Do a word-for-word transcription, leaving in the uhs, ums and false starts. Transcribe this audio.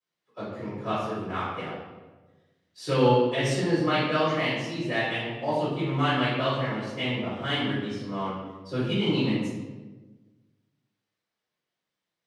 a concussive knockdown. So, as soon as Mike Beltran sees that, and also keep in mind Mike Beltran was standing behind Ricky Simón, so he didn't even